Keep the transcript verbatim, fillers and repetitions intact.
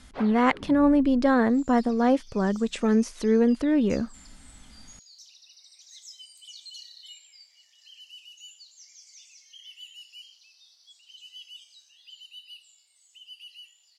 And that can only be done by the lifeblood which runs through and through you.